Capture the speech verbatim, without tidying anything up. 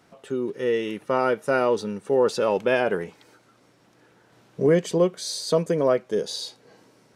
to a five thousand four cell battery, which looks something like this.